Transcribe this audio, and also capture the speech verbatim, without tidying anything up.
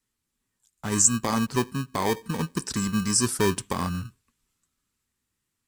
Eisenbahntruppen bauten und betrieben diese Feldbahnen.